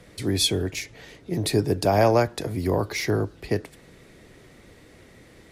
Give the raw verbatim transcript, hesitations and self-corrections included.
research into the dialect of Yorkshire Pit